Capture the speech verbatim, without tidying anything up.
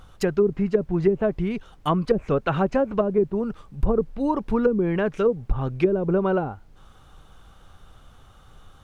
चतुर्थीच्या पूजेसाठी आमच्या स्वतःच्याच बागेतून भरपूर फुलं मिळण्याचं भाग्य लाभलं मला.